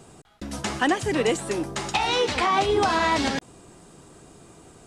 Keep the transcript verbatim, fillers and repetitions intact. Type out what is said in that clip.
話せるレッスン英会話の